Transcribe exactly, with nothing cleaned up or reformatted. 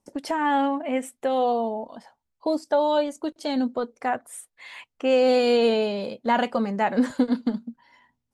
Escuchado esto, justo hoy escuché en un podcast que la recomendaron.